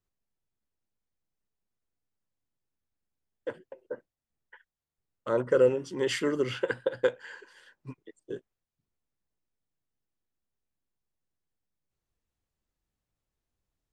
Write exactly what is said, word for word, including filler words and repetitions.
Ankara'nın meşhurdur.